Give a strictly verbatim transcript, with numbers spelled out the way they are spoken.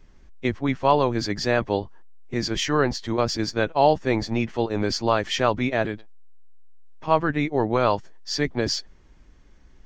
If we follow his example, his assurance to us is that all things needful in this life shall be added. Poverty or wealth, sickness,